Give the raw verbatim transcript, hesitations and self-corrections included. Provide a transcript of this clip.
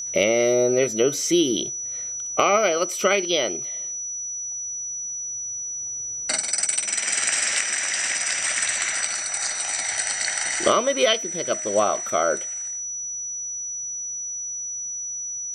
And there's no C. Alright, let's try it again. Well, maybe I can pick up the wild card.